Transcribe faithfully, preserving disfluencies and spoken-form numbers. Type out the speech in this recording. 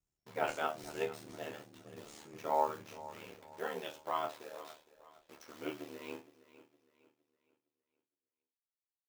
got about six minutes to charge. During this process, it's removing the ink